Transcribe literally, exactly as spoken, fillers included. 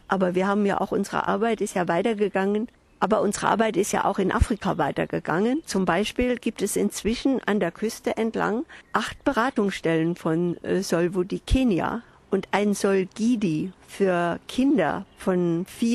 Aber wir haben ja auch, unsere Arbeit ist ja weitergegangen. Aber unsere Arbeit ist ja auch in Afrika weitergegangen. Zum Beispiel gibt es inzwischen an der Küste entlang acht Beratungsstellen von Solvodi Kenia und ein Solgidi für Kinder von vier